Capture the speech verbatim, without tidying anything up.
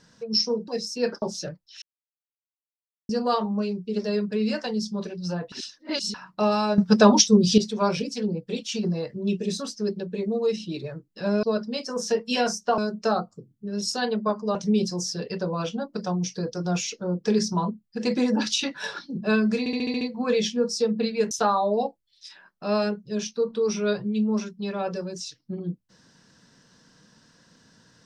ушел по всех. Делам мы им передаем привет, они смотрят в запись, а, потому что у них есть уважительные причины не присутствовать на прямом эфире. А, отметился и остался так. Саня Поклад отметился, это важно, потому что это наш а, талисман этой передачи. А, Григорий шлет всем привет, САО, а, что тоже не может не радовать.